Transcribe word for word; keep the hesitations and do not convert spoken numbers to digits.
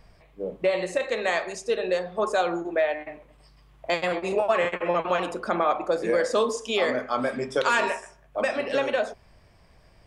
Yeah. Then the second night, we stood in the hotel room and and we wanted more money to come out because we yeah. were so scared. I mean, I meant me tell you this. Let me, let me just